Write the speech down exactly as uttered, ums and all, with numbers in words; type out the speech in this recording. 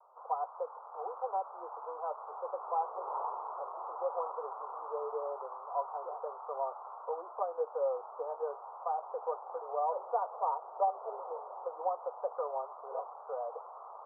plastic. And we tend not to use the greenhouse-specific plastic. Um, you can get ones that are U V rated and all kinds yeah. of things so on. But we find that the standard plastic works pretty well. Like drop cloth. Drop cloth. But you want the thicker ones so they don't shred.